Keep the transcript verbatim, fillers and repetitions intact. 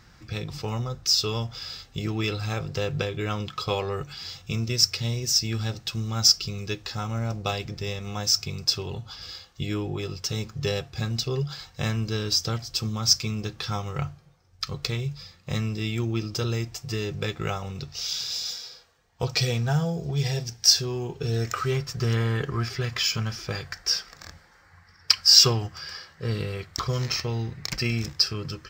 JPEG format, so you will have the background color. In this case you have to masking the camera by the masking tool. You will take the pen tool and uh, start to masking the camera, okay, and uh, you will delete the background. Okay, now we have to uh, create the reflection effect. So uh, control D to duplicate